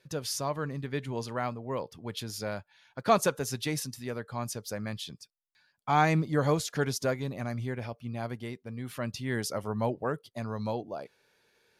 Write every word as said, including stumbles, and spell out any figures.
of sovereign individuals around the world, which is uh, a concept that's adjacent to the other concepts I mentioned. I'm your host, Curtis Duggan, and I'm here to help you navigate the new frontiers of remote work and remote life.